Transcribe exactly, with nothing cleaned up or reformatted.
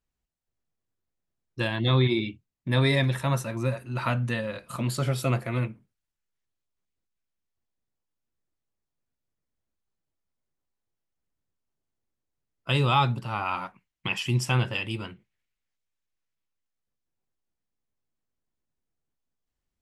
ده ناوي ناوي يعمل خمس اجزاء لحد خمستاشر سنة كمان. ايوه، قعد بتاع عشرين سنة تقريبا.